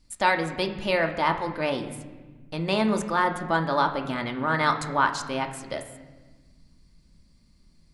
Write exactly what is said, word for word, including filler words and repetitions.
start his big pair of dappled grays, and Nan was glad to bundle up again and run out to watch the exodus.